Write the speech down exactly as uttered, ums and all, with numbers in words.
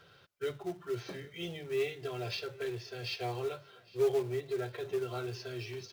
Le couple fut inhumé dans la chapelle Saint-Charles-Borromée de la cathédrale Saint-Just